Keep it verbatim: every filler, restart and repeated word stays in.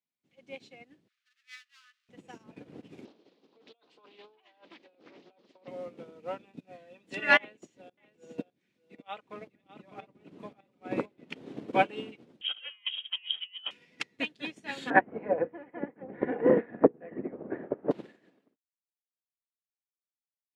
edition of the Marathon de Sable. Good luck for you and uh, good luck for all uh, running uh, M T S. And, uh, you are welcome, you are welcome in my body. Thank you so much. Yes. Thank you.